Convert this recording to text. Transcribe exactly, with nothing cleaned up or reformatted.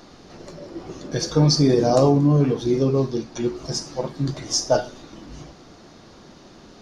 Es considerado uno de los ídolos del Club Sporting Cristal.